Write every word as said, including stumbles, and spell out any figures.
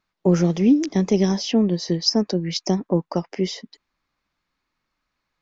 Aujourd'hui, l'intégration de ce saint Augustin au corpus d.